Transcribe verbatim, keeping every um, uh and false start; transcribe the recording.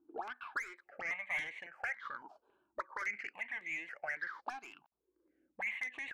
or treat coronavirus infections, according to interviews or the study. Researchers